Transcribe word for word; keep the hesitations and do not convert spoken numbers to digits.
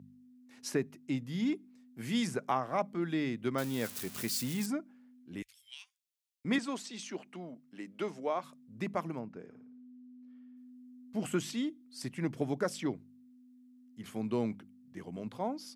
Cet édit vise à rappeler de manière très précise les droits, mais aussi surtout les devoirs des parlementaires. Pour ceux-ci, c'est une provocation. Ils font donc des remontrances